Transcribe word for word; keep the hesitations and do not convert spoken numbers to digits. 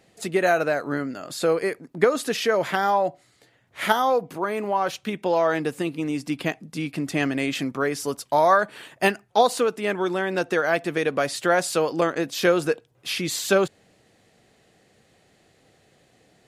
to get out of that room, though. So it goes to show how how brainwashed people are into thinking these deca- decontamination bracelets are. And also at the end, we're learning that they're activated by stress. So it, lear- it shows that she's so